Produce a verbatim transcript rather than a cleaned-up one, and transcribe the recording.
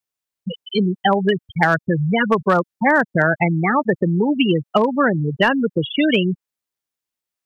in Elvis character never broke character, and now that the movie is over and they're done with the shooting,